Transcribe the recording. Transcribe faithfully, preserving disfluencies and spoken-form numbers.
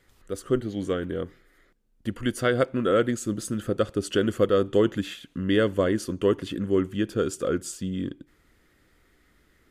Das könnte so sein, ja. Die Polizei hat nun allerdings so ein bisschen den Verdacht, dass Jennifer da deutlich mehr weiß und deutlich involvierter ist als sie